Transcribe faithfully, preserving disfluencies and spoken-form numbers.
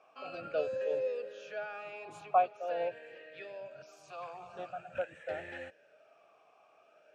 even though po, in spite of problema ng bansa,